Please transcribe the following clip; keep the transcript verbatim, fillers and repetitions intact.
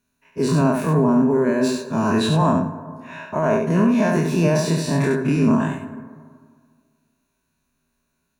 is not for one, whereas God is one. Alright, then we have the chiastic-centered B line.